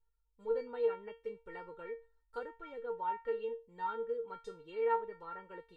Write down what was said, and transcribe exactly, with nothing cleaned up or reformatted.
முதன்மை அண்ணத்தின் பிளவுகள் கருப்பையக வாழ்க்கையின் நான்கு மற்றும் ஏழாவது வாரங்களுக்கு